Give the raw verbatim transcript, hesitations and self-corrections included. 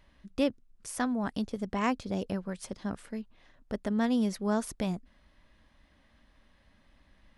"Dip somewhat into the bag today, Edward," said Humphrey, "but the money is well spent."